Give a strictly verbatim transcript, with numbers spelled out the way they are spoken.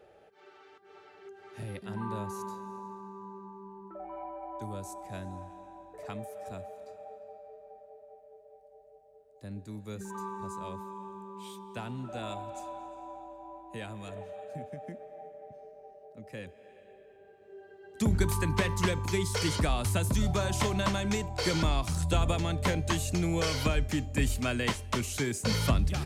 Hey Anderst, du hast keine Kampfkraft, denn du bist, pass auf, Standard. Ja, Mann. Okay. Du gibst den Battrap richtig Gas, hast überall schon einmal mitgemacht, aber man kennt dich nur, weil Pete dich mal echt beschissen fand.